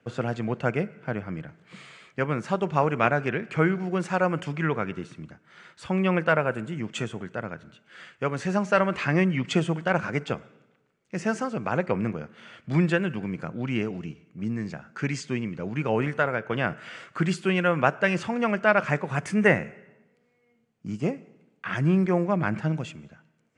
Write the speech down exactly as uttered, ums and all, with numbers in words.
것을 하지 못하게 하려 함이라. 여러분, 사도 바울이 말하기를 결국은 사람은 두 길로 가게 되어 있습니다. 성령을 따라가든지 육체의 속을 따라가든지. 여러분, 세상 사람은 당연히 육체의 속을 따라가겠죠. 세상 사람은 말할 게 없는 거예요. 문제는 누굽니까? 우리의 우리, 믿는 자, 그리스도인입니다. 우리가 어디를 따라갈 거냐? 그리스도인이라면 마땅히 성령을 따라갈 것 같은데 이게 아닌 경우가 많다는 것입니다.